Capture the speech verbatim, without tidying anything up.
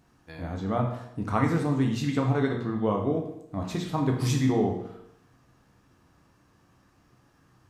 네. 네, 하지만 이 강희슬 선수의 이십이 점 활약에도 불구하고 어, 칠십삼 대 구십이로